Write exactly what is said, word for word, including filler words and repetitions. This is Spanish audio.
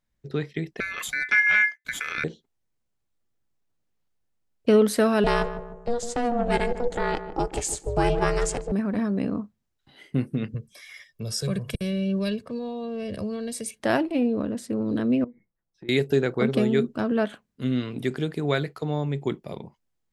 ¿Tú escribiste él? Qué dulce, ojalá no se volver a encontrar o que s- vuelvan a ser mejores amigos. No sé, pues. Porque igual como eh, uno necesita a alguien, igual así un amigo Sí, estoy de con acuerdo. Yo, quien hablar. mm, yo creo que igual es como mi culpa, po.